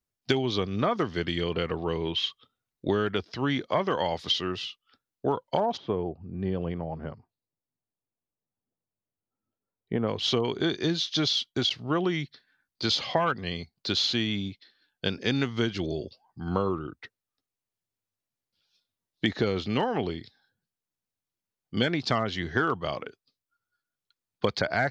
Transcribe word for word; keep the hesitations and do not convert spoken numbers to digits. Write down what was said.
There was another video that arose where the three other officers were also kneeling on him. You know, so it, it's just, it's really disheartening to see an individual murdered. Because normally, many times you hear about it, but to